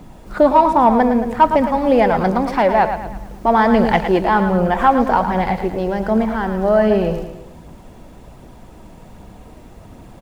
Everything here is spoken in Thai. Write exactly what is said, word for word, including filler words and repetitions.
คือห้องซ้อมมันถ้าเป็นห้องเรียนอ่ะมันต้องใช้แบบประมาณหนึ่งอาทิตย์อ่ะมึงแล้วถ้ามึงจะเอาภายในอาทิตย์นี้มันก็ไม่ทันเว้ย